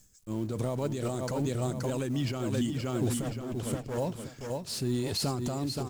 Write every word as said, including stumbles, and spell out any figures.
On devrait avoir des rencontres, des rencontres vers la mi-janvier pour faire pas. C'est s'entendre